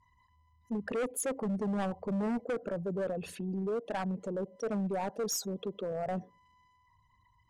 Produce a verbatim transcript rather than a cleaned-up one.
Lucrezia continuò comunque a provvedere al figlio tramite lettere inviate al suo tutore.